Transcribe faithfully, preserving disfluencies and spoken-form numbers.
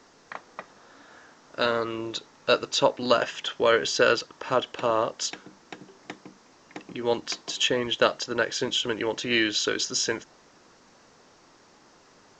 and at the top left where it says pad part, you want to change that to the next instrument you want to use, so it's the synth.